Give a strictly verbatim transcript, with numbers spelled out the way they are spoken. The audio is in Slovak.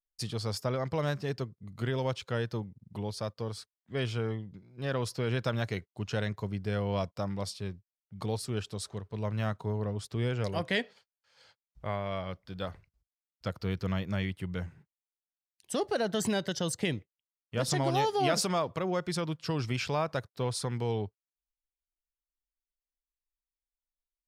čo sa stali. A podľa mňa je to grilovačka, je to glosátor, vieš, že nerostuješ, je tam nejaké Kučerenko video a tam vlastne glosuješ to skôr podľa mňa, ako roastuješ, ale... OK. A teda, takto je to na, na YouTube. Super, a to si natáčal s kým? Ja som, mal ne, ja som mal prvú epizódu, čo už vyšla, tak to som bol...